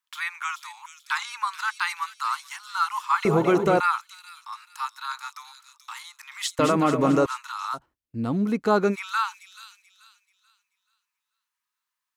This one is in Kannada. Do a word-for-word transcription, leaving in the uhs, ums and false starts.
ಟ್ರೈನ್ಗಳದು ಟೈಮ್ ಅಂದ್ರ ಟೈಮ್ ಅಂತ ಎಲ್ಲಾರು ಹಾಡಿ ಹೊಗಳ್ತಾರ. ಅಂತಾದ್ರಾಗ ಅದು ಐದ್ ನಿಮಿಷ ತಡ ಮಾಡಿ ಬಂದದಂದ್ರ ನಂಬ್ಲಿಕ್ಕಾಗಂಗಿಲ್ಲ.